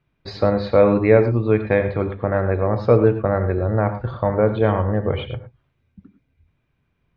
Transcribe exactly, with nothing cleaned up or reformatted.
عربستان سعودی از بزرگترین تولیدکنندگان و صادرکنندگان نفت خام در جهان میباشد.